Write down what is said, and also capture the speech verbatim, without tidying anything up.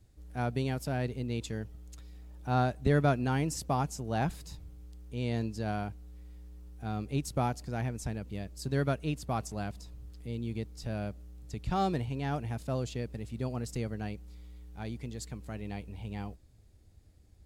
uh, being outside in nature. Uh, there are about nine spots left, and uh, um, eight spots because I haven't signed up yet. So there are about eight spots left, and you get to, to come and hang out and have fellowship. And if you don't want to stay overnight, uh, you can just come Friday night and hang out.